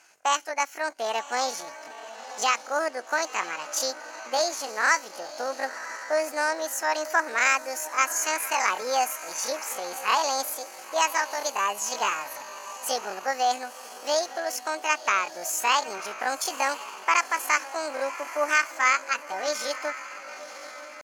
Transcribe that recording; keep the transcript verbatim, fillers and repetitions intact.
perto da fronteira com o Egito. De acordo com Itamaraty, desde nove de outubro, os nomes foram informados às chancelarias egípcia e israelense e às autoridades de Gaza. Segundo o governo, veículos contratados seguem de prontidão para passar com o grupo por Rafah até o Egito